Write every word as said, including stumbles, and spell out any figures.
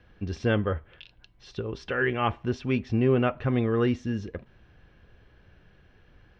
in December. So starting off this week's new and upcoming releases.